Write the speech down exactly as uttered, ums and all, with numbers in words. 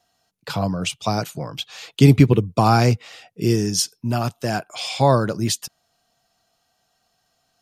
commerce platforms. Getting people to buy is not that hard, at least